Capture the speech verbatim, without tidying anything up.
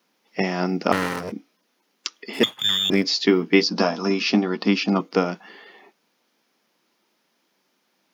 and uh, it leads to vasodilation, irritation of the